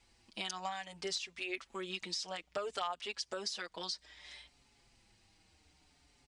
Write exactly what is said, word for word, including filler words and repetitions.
and align and distribute, where you can select both objects, both circles,